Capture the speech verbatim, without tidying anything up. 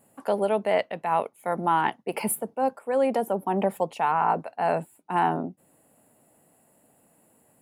talk a little bit about Vermont, because the book really does a wonderful job of um,